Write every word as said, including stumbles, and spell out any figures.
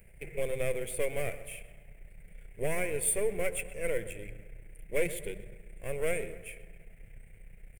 hate one another so much? Why is so much energy wasted on rage?